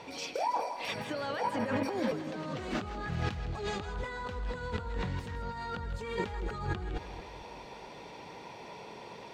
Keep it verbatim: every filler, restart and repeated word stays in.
Целовать тебя в губы.